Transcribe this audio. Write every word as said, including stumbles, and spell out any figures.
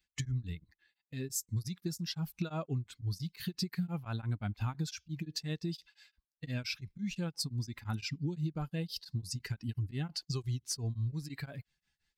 Dümling. Er ist Musikwissenschaftler und Musikkritiker, war lange beim Tagesspiegel tätig. Er schrieb Bücher zum musikalischen Urheberrecht, Musik hat ihren Wert, sowie zum Musiker